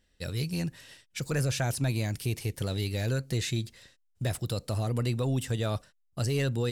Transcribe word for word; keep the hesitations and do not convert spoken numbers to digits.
a végén, és akkor ez a srác megjelent két héttel a vége előtt, és így befutott a harmadikba úgy, hogy a, az élboly